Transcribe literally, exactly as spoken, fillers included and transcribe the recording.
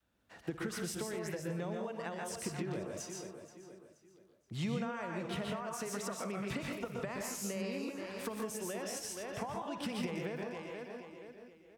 The Christmas story is that no one else could do it. You and I, we cannot save ourselves. I mean, pick the best name from this list. Probably King David.